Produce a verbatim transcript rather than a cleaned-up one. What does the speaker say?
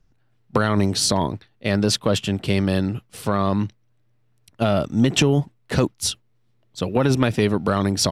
Browning song. And this question came in from uh, Mitchell Coates. So what is my favorite Browning song?